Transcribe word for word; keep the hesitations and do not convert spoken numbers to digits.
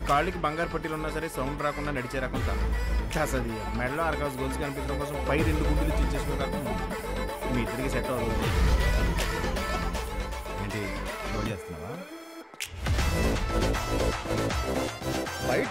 కాళ్ళకి బంగారు పట్టీలు ఉన్నా సరే సౌండ్ రాకుండా నడిచే రకం కాదు. అసలు మెడలో ఆర్కాస్ గోల్స్ కనిపించడం కోసం పై రెండు గుడ్డులు చేసేసిన రకం మీ ఇద్దరికి సెట్ అవుతుంది. ఏంటి చేస్తున్నావా?